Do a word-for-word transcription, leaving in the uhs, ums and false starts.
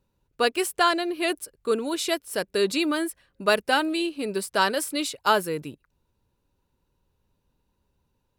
پٲکستانن ہیٔژ کُنوُہ شیتھ ستتأجی منٛز برطانوی ہندوستانس نِش آزٲدی۔